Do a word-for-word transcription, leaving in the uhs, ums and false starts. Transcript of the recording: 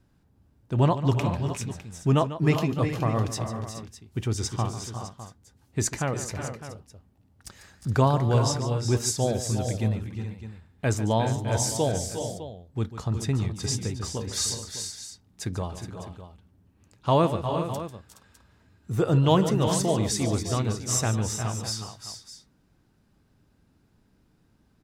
That we're not looking at it. We're not making it a priority, which was his heart, his character. God was with Saul from the beginning, as long as Saul would continue to stay close to God. However, the anointing of Saul, you see, was done at Samuel's house.